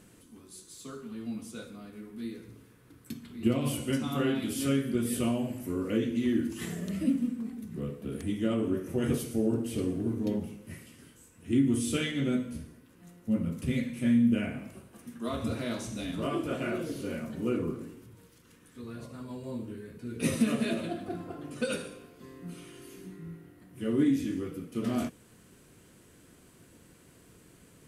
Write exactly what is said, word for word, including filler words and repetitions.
was certainly on a set night. It'll be a Josh has been afraid to sing this song for eight years, but uh, he got a request for it, so we're going to, he was singing it when the tent came down. Brought the house down. Brought the house down, literally. It's the last time I want to do that, too. Go easy with it tonight.